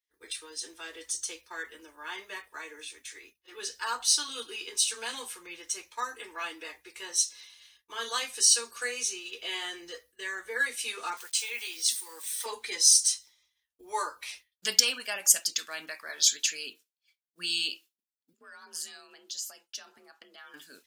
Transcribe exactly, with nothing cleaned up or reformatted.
which was invited to take part in the Rhinebeck Writers Retreat. It was absolutely instrumental for me to take part in Rhinebeck because my life is so crazy and there are very few opportunities for focused work. The day we got accepted to Rhinebeck Writers Retreat, we were on Zoom and just like jumping up and down and hoot.